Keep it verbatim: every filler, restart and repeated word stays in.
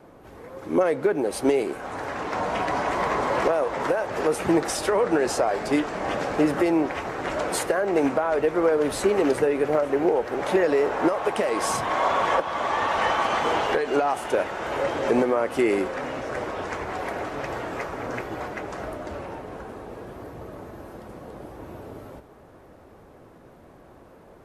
My goodness me. Well, that was an extraordinary sight. He, he's been standing bowed everywhere we've seen him as though he could hardly walk, and clearly not the case. Great laughter in the marquee.